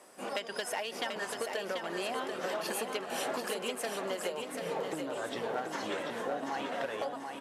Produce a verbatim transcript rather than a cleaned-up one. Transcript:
Pentru că aici am născut în România și suntem cu credință în Dumnezeu.